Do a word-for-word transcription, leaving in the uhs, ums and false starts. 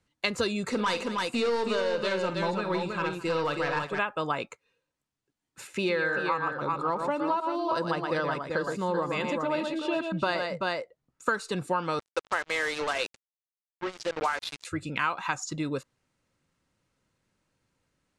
And so you can like can like feel the there's a moment where you kind of feel like right after that the like fear on like a girlfriend level and like their like personal romantic relationship, but but first and foremost the primary like reason why she's freaking out has to do with